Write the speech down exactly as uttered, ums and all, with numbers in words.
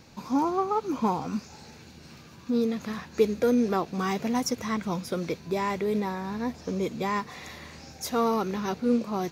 หอมหอมนี่นะคะเป็นต้นดอกไม้พระราชทานของสมเด็จย่าด้วยนะสมเด็จย่าชอบนะคะพึ่งพอ